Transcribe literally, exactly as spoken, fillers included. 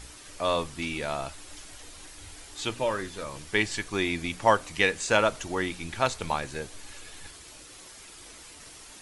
of the uh, Safari Zone. Basically, the part to get it set up to where you can customize it.